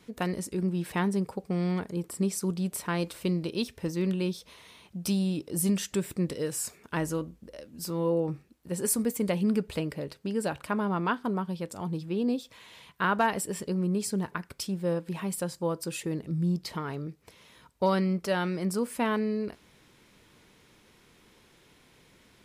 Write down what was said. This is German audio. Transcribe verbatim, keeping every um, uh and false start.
dann ist irgendwie Fernsehen gucken jetzt nicht so die Zeit, finde ich persönlich, die sinnstiftend ist. Also so, das ist so ein bisschen dahingeplänkelt. Wie gesagt, kann man mal machen, mache ich jetzt auch nicht wenig, aber es ist irgendwie nicht so eine aktive, wie heißt das Wort so schön, Me-Time. Und ähm, insofern